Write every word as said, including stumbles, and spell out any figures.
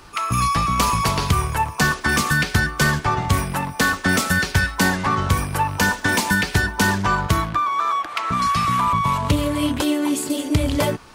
Білий, білий сніг не для